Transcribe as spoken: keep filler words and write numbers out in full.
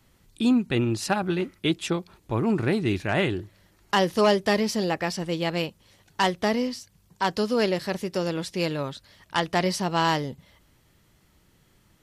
impensable hecho por un rey de Israel. Alzó altares en la casa de Yahvé, altares a todo el ejército de los cielos, altares a Baal,